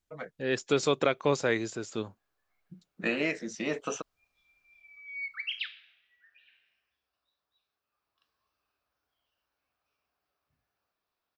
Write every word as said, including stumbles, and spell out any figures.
Esto es otra cosa, dijiste tú. Sí, sí, sí, esto es...